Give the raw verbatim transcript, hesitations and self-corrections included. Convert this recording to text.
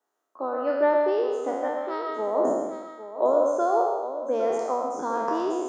Choreography is separate from work, also based on Satie's